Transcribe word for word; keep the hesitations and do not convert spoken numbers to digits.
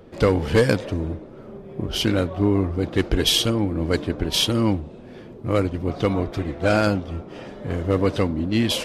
Está o veto, o senador vai ter pressão, não vai ter pressão, na hora de botar uma autoridade, vai botar um ministro.